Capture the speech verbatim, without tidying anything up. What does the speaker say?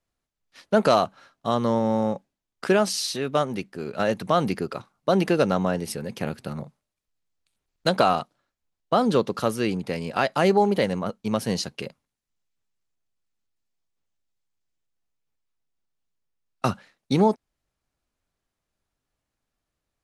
なんか、あのークラッシュバンディクー、あ、えっと、バンディクーか。バンディクーが名前ですよね、キャラクターの。なんか、バンジョーとカズイみたいに、あ、相棒みたいな、ま、いませんでしたっけ？あ、妹、